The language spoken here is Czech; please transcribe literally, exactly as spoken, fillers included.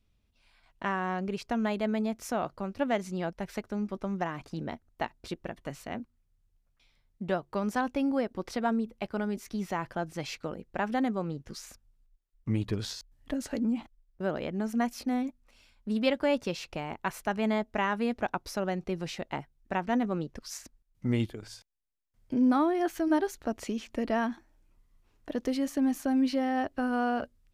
A když tam najdeme něco kontroverzního, tak se k tomu potom vrátíme. Tak připravte se. Do konzultingu je potřeba mít ekonomický základ ze školy. Pravda nebo mýtus? Mýtus. Rozhodně. Bylo jednoznačné. Výběrko je těžké a stavěné právě pro absolventy V Š E. Pravda nebo mýtus? Mýtus. No, já jsem na rozpacích teda, protože si myslím, že uh,